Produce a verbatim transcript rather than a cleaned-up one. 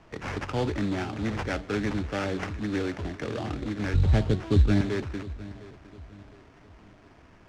It's called In Now. You just got burgers and fries. You really can't go wrong. Even though it's packaged with branded.